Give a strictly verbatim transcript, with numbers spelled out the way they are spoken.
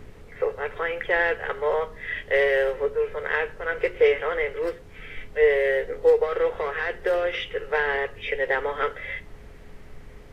صحبت خواهیم کرد. اما حضورتون عرض کنم که تهران امروز غبار رو خواهد داشت و پیشین دما هم